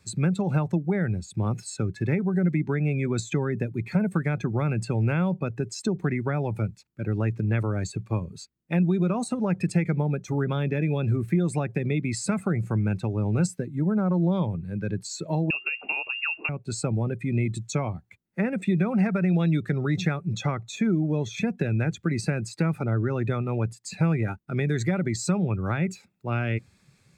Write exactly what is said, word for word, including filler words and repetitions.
It's Mental Health Awareness Month, so today we're going to be bringing you a story that we kind of forgot to run until now, but that's still pretty relevant. Better late than never, I suppose. And we would also like to take a moment to remind anyone who feels like they may be suffering from mental illness that you are not alone and that it's always out to someone if you need to talk. And if you don't have anyone you can reach out and talk to, well, shit then, that's pretty sad stuff, and I really don't know what to tell you. I mean, there's got to be someone, right? Like...